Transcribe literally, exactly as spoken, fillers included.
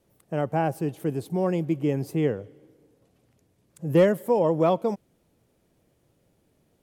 And our passage for this morning begins here. Therefore, welcome